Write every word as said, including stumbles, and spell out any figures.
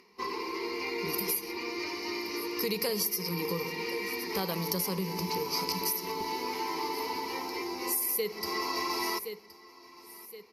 満たせ。繰り返し集に頃、ただ満たされる時を果たす。セットセット